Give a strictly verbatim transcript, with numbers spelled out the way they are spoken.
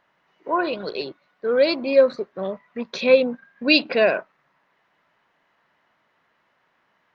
Worryingly, the radio signal became weaker.